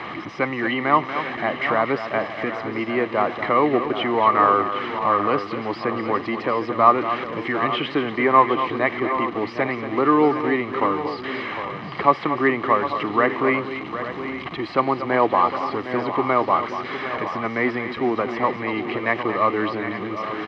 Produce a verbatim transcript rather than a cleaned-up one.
You can send me your email at travis at fitzmedia dot co. We'll put you on our, our list and we'll send you more details about it. If you're interested in being able to connect with people, sending literal greeting cards, custom greeting cards directly to someone's mailbox, their physical mailbox, it's an amazing tool that's helped me connect with others and, and